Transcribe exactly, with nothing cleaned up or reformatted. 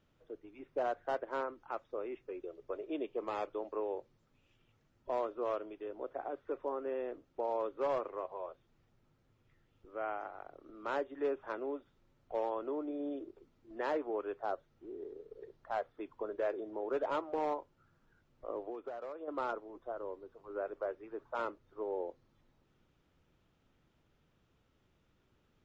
تا دویست درصد هم افزایش پیدا میکنه. اینه که مردم رو آزار میده. متاسفانه بازار رهاست و مجلس هنوز قانونی نیورده تصویب کنه در این مورد، اما وزرای مربوطه رو مثل وزیر وزیر سمت رو